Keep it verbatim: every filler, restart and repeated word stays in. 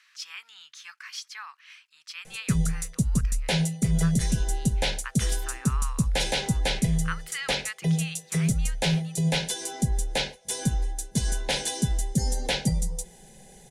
제니 기억하시죠? 이 제니의 역할도 당연히 덴마크인이 맡았어요. 그리고 아무튼 우리가 특히 얄미운 제니